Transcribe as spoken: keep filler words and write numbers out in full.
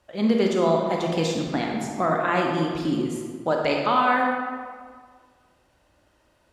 Individual education plans, or I E Ps, what they are,